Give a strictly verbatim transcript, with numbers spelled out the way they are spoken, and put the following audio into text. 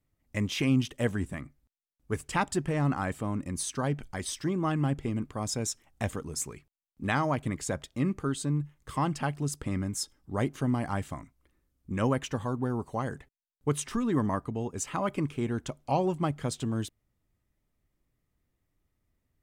and changed everything. With Tap to Pay on iPhone and Stripe, I streamlined my payment process effortlessly. Now I can accept in-person, contactless payments right from my iPhone. No extra hardware required. What's truly remarkable is how I can cater to all of my customers